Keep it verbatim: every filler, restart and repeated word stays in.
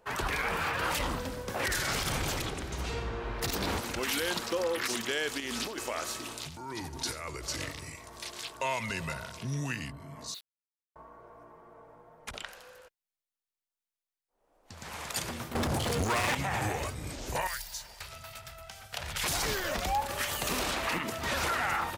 Muy lento, muy débil, muy fácil. Brutality. Omni-Man wins. Round one. Fight!